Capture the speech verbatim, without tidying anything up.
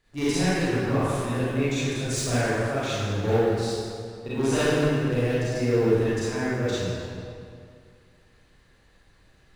The attack had been rough and of nature to inspire reflection and boldness. It was evident that they had to deal with an entire regiment.